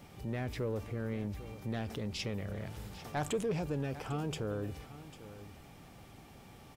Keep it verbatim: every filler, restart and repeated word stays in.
natural appearing neck and chin area. After they have the neck contoured,